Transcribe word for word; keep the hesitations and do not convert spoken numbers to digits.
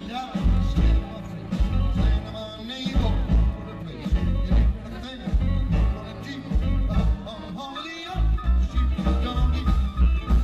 Yeah, I'm staying my face, playing to my neighbor for the place. Getting rid of things, for the people, I'm hardly up, sheep and donkey.